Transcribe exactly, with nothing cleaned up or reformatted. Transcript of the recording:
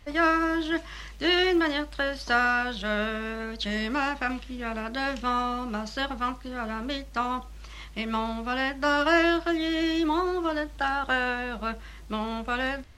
D'une manière très sage, j'ai ma femme qui a là devant, ma servante qui a la mi-temps, et mon valet d'arrière, mon valet d'arrière, mon valet